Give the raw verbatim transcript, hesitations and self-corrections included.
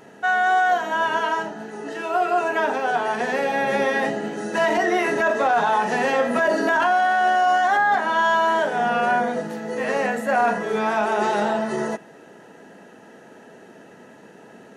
जो रहा है पहली दफा है बल्ला ऐसा हुआ।